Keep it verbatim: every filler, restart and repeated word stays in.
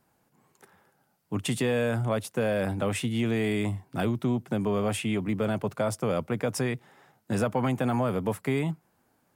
Určitě laďte další díly na YouTube nebo ve vaší oblíbené podcastové aplikaci. Nezapomeňte na moje webovky